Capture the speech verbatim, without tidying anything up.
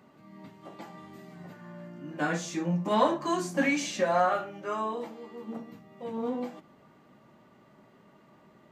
Nasci un poco strisciando. Oh.